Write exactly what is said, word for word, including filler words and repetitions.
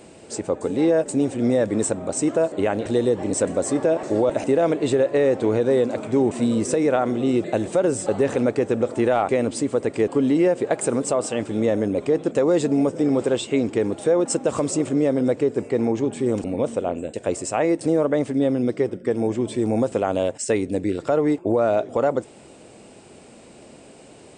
بصفة كلية اثنين بالمئة بنسب بسيطة، يعني إخلالات بنسب بسيطة، واحترام الإجراءات، وهذا نأكدوه في سير عملية الفرز داخل مكاتب الاقتراع كان بصفة كلية في أكثر من تسعة وتسعين بالمئة من المكاتب. تواجد ممثلين مترشحين كان متفاوت، ستة وخمسين بالمئة من المكاتب كان موجود فيهم ممثل عند قيس سعيد، اثنين وأربعين بالمئة من المكاتب كان موجود فيه ممثل على السيد نبيل القروي، وقرابة